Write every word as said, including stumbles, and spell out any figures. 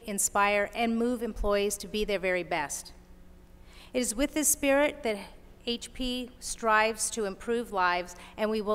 inspire, and move employees to be their very best. It is with this spirit that H P strives to improve lives, and we will